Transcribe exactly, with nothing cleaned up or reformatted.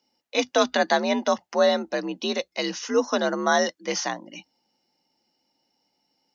Estos tratamientos pueden permitir el flujo normal de sangre.